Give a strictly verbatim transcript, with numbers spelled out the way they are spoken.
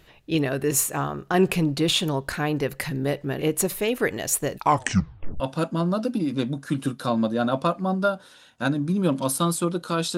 you know, this um, unconditional kind of commitment. It's a favoriteness that... Apartmanlarda bir bu kültür kalmadı. Yani apartmanda, yani bilmiyorum, asansörde karşı